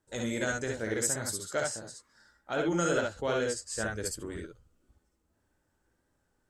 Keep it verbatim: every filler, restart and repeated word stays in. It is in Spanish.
emigrantes regresan a sus casas, algunas de las cuales se han destruido.